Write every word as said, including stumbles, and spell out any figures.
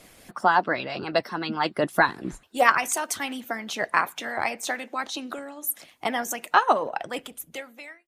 collaborating and becoming like good friends. Yeah, I saw Tiny Furniture after I had started watching Girls, and I was like, oh, like it's they're very